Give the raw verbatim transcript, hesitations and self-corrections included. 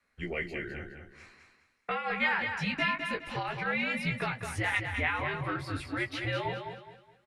You like it? Oh, uh, yeah, D-backs at Padres. You've got Zach Gallen versus Rich Hill.